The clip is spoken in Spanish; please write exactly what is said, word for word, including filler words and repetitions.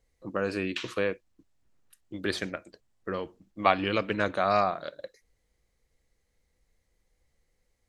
Me parece ese disco fue impresionante, pero valió la pena cada,